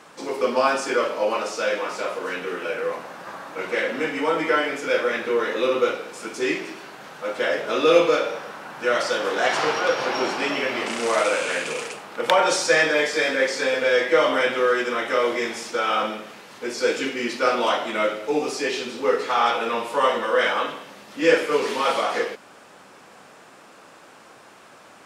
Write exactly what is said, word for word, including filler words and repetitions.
with the mindset of I want to save myself a randori later on. Okay, remember you want to be going into that randori a little bit fatigued, okay, a little bit, dare I say, relaxed with it, because then you're going to get more out of that randori. If I just sandbag, sandbag, sandbag, go on randori, then I go against, um, let's say Jimpy who's done like, you know, all the sessions, worked hard, and I'm throwing him around, yeah, it fills my bucket.